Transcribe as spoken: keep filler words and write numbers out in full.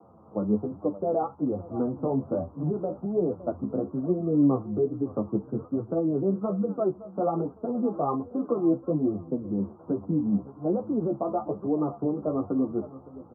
Ładnie helikoptera jest męczące. Grzybek nie jest taki precyzyjny, ma zbyt wysokie przyspieszenie, więc zazwyczaj strzelamy wszędzie tam, tylko nie w to miejsce, gdzie jest przeciwnik. Najlepiej wypada osłona członka naszego zespołu.